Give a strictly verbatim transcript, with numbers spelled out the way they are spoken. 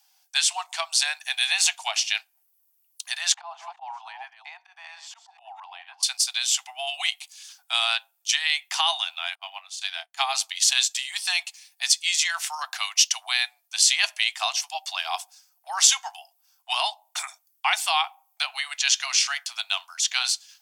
This one comes in, and it is a question. It is college football related, and it is Super Bowl related, since it is Super Bowl week. Uh, Jay Collin, I, I want to say that, Cosby, says, do you think it's easier for a coach to win the C F P, College Football Playoff, or a Super Bowl? Well, I thought that we would just go straight to the numbers, because